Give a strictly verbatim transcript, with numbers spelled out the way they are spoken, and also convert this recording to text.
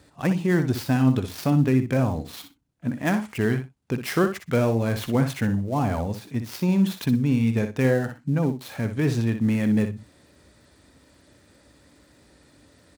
I hear the sound of Sunday bells, and after the church bell last western whiles, it seems to me that their notes have visited me amid